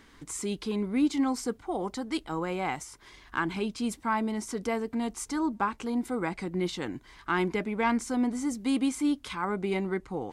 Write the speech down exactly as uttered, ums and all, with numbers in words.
seeking regional support at the O A S, and Haiti's Prime Minister-designate still battling for recognition. I'm Debbie Ransom, and this is B B C Caribbean Report.